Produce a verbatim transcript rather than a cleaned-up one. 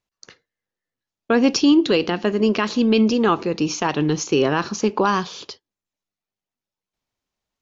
Roeddet ti'n dweud na fydden ni'n gallu mynd i nofio dydd Sadwrn y Sul achos ei gwallt.